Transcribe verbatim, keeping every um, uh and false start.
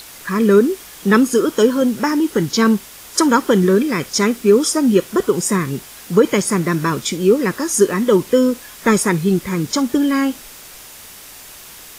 khá lớn, nắm giữ tới hơn ba mươi phần trăm, trong đó phần lớn là trái phiếu doanh nghiệp bất động sản, với tài sản đảm bảo chủ yếu là các dự án đầu tư, tài sản hình thành trong tương lai.